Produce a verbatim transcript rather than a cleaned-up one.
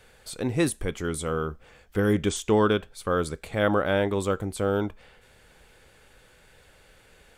And his pictures are very distorted as far as the camera angles are concerned.